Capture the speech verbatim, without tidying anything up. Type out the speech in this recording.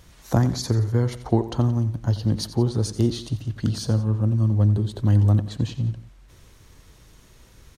Thanks to reverse port tunneling, I can expose this H T T P server running on Windows to my Linux machine.